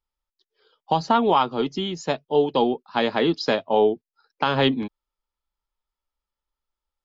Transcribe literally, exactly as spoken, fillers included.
學生話佢知石澳道係喺石澳，但係唔